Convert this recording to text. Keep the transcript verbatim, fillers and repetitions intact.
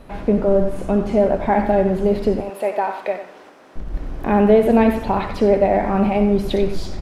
African goods until apartheid was lifted in South Africa. And there's a nice plaque to it there on Henry Street.